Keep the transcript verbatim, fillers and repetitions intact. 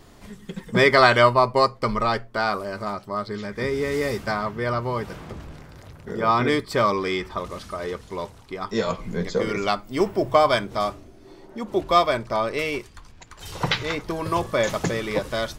Meikäläinen on vaan bottom right täällä ja saat vaan silleen, että ei ei ei, tää on vielä voitettu. Ja mm. nyt se on lethal, koska ei oo blokkia. Joo, nyt ja se kyllä. On. Jupu kaventaa. Jupu kaventaa, ei, ei tuu nopeeta peliä tästä.